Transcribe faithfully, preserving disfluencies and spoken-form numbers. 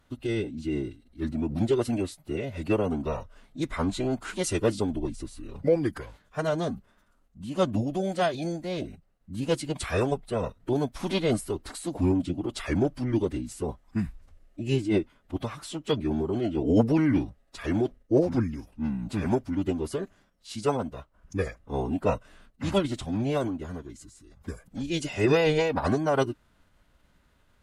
그게 이제 예를 들면 문제가 생겼을 때 해결하는가, 이 방식은 크게 세 가지 정도가 있었어요. 뭡니까? 하나는 네가 노동자인데 네가 지금 자영업자 또는 프리랜서, 특수고용직으로 잘못 분류가 돼 있어. 음. 이게 이제 보통 학술적 용어로는 이제 오분류, 잘못 오분류, 음, 잘못 분류된 것을 지정한다. 네. 어, 그러니까 이걸 이제 정리하는 게 하나가 있었어요. 네. 이게 이제 해외의 많은 나라들